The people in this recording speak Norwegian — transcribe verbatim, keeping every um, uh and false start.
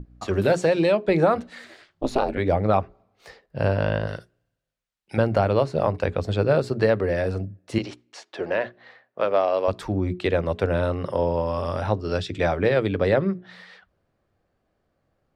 Så du deg selv det opp, ikke sant? Og så er du i gang da. Eh, men der og da så ante jeg hva som skjedde, så det ble en sånn drittturné. Og jeg var, var to uker igjen av turneen, og jeg hadde det skikkelig jævlig, og ville bare hjem.